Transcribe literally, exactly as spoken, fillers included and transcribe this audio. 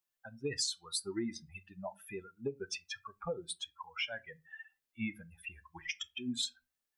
and this was the reason he did not feel at liberty to propose to Korchagin, even if he had wished to do so.